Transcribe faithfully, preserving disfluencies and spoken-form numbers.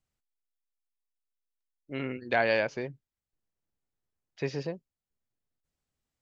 Mm, ya, ya, ya, sí. Sí, sí, sí.